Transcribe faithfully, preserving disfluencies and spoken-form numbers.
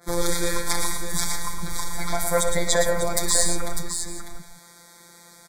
My first paycheck, I want to see.